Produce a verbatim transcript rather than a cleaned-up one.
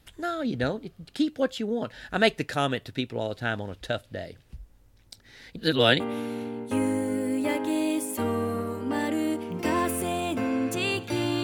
No, you don't. Keep what you want. I make the comment to people all the time on a tough day.